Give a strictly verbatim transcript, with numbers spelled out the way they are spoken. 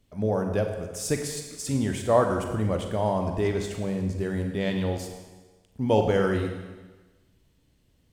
more in depth, but six senior starters pretty much gone. The Davis twins, Darian Daniels, Mo Berry,